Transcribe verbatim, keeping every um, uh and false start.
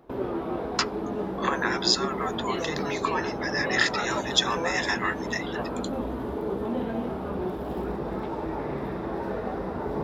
آن ابزار را تولید می‌کنید و در اختیار جامعه قرار می‌دهید.